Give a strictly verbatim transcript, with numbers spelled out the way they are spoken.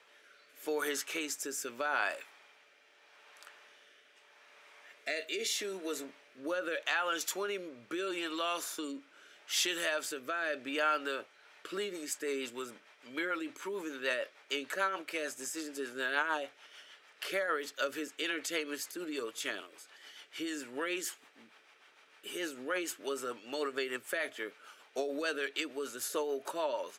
for his case to survive. At issue was whether Allen's twenty billion dollars lawsuit should have survived beyond the pleading stage, was merely proving that in Comcast's decision to deny carriage of his entertainment studio channels, his race, his race was a motivating factor, or whether it was the sole cause.